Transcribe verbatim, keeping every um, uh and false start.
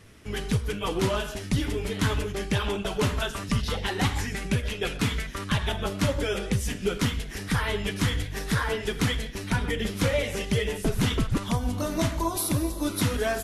We're in my words, you and me, I'm with you down on the world. As D J Alexis making a beat, I got my vocal, it's hypnotic. High in the trick, high in the brick, I'm getting crazy, getting so sick. Hong Kong को सुनको चुरा